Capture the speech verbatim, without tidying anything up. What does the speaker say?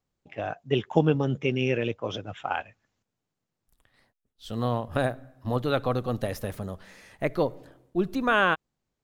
del come mantenere le cose da fare. Sono eh, molto d'accordo con te, Stefano. Ecco, ultima